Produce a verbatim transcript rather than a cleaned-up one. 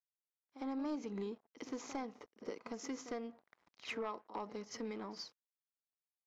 And amazingly, it's a scent that's consistent throughout all the terminals.